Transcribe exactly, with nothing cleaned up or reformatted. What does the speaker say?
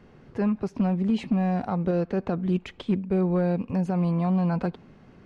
W tym postanowiliśmy, aby te tabliczki były zamienione na takie